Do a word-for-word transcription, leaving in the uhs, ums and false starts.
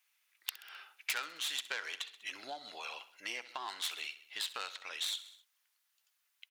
Jones is buried in Womwell near Barnsley, his birthplace.